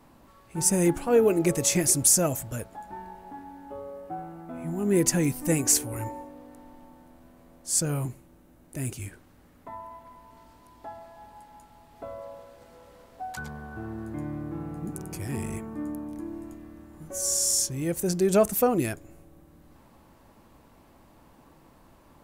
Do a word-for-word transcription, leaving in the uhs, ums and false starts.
He said he probably wouldn't get the chance himself, but he wanted me to tell you thanks for him. So, thank you. Okay. Let's see if this dude's off the phone yet.